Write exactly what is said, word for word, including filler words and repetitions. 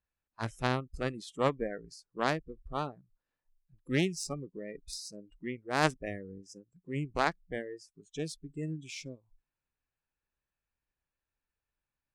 I found plenty strawberries, ripe and prime, and green summer grapes, and green raspberries, and the green blackberries was just beginning to show.